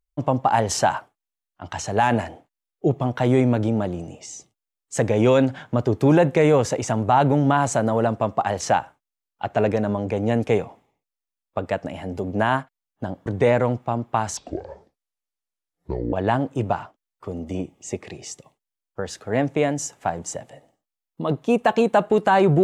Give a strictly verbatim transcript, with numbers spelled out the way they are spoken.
ang pampaalsa, ang kasalanan, upang kayo'y maging malinis. Sa gayon, matutulad kayo sa isang bagong masa na walang pampaalsa, at talaga namang ganyan kayo, pagkat naihandog na ng orderong pampaskwa na walang iba kundi si Kristo. First Corinthians five seven. Magkita-kita po tayo bukas.